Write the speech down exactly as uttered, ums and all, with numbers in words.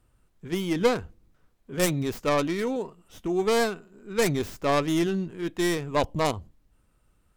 Hvile. Vengestadlyo sto ved Vengestadhvilen ute i vatna.